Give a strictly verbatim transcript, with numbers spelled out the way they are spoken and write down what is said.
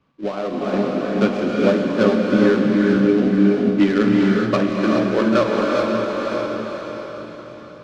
Wildlife such as white-tailed deer, deer, bison, or elk.